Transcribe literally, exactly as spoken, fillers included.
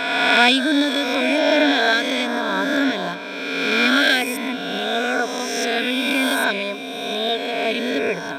വൈകുന്നത് തൊഴിലുറപ്പ് എന്ന് മാത്രമല്ല, നിയമകാര്യത്തിൽ നിങ്ങളോടൊപ്പം ചെലവഴിക്കേണ്ട സമയം നിങ്ങൾക്ക് പരിമിതപ്പെടുത്താം.